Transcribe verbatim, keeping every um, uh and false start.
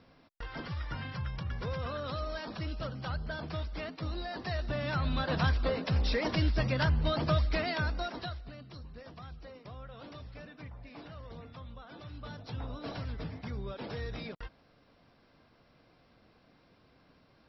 একদিন তোর দাদা তোকে তুলে দেবে আমার হাতে, সেদিন থেকে রাখবো তোকে আদর যত্নে দুধে ভাতে। বড় লোকের বিটি লম্বা লম্বা চুল, ইউ আর ভেরি